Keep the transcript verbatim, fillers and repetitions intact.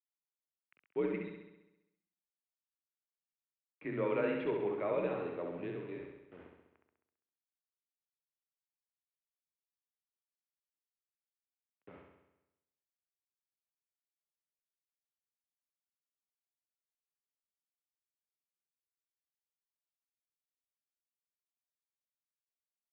¿Vos decís que lo habrá dicho por cábala de cabulero que?